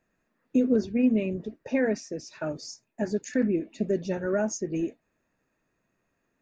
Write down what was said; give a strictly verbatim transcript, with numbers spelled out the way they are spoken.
It was renamed Parecis House as a tribute to the generosity